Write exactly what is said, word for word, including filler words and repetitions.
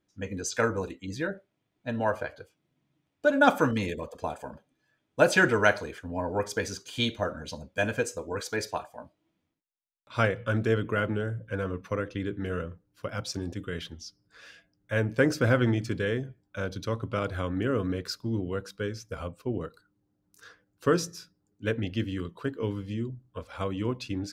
making discoverability easier and more effective. But enough from me about the platform. Let's hear directly from one of Workspace's key partners on the benefits of the Workspace platform. Hi, I'm David Grabner, and I'm a product lead at Miro for apps and integrations. And thanks for having me today uh, to talk about how Miro makes Google Workspace the hub for work. First, let me give you a quick overview of how your teams